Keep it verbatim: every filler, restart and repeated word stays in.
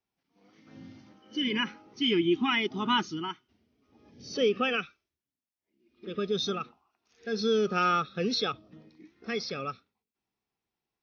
这里呢就有一块托帕石了，这一块呢，这块就是了，但是它很小，太小了。